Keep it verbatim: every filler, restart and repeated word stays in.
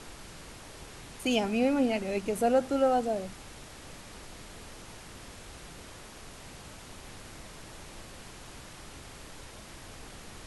Sí, amigo imaginario, de que solo tú lo vas a ver.